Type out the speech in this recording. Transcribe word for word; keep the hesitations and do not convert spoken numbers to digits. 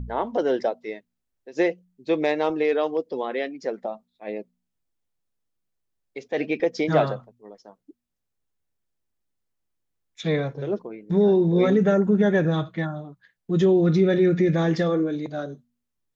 नाम बदल जाते हैं। जैसे जो मैं नाम ले रहा हूँ वो तुम्हारे यहाँ नहीं चलता शायद, इस तरीके का चेंज आ हाँ, जाता थोड़ा सा। सही बात है। चलो कोई नहीं वो यार, वो कोई वाली नहीं। दाल को क्या कहते हैं आपके यहाँ? वो जो ओजी वाली होती है, दाल चावल वाली दाल।